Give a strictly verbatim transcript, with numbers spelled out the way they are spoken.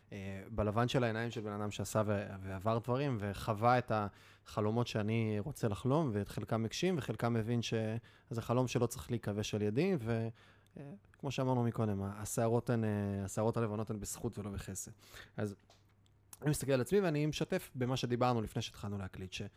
בלבן של העיניים של בן אדם שעשה ועבר דברים, וחווה את החלומות שאני רוצה לחלום, ואת חלקם מקשים, וחלקם מבין שזה חלום שלא צריך להיכבש על ידי, וכמו שאמרנו מקודם, השערות הן, השערות הלבנות הן בזכות ולא בחסד. אז אני מסתכל על עצמי, ואני משתף במה שדיברנו לפני שהתחלנו להקליט,